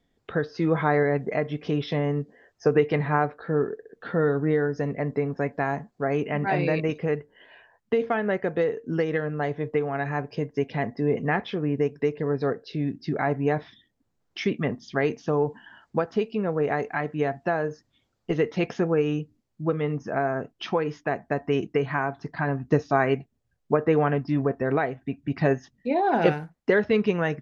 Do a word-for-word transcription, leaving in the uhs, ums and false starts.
pursue higher ed- education so they can have car- careers and, and things like that, right? And right. and then they could, they find like a bit later in life, if they want to have kids, they can't do it naturally. They they can resort to to I V F treatments, right? So what taking away I, I V F does is it takes away women's uh, choice that that they they have to kind of decide what they want to do with their life, Be- because yeah. if they're thinking like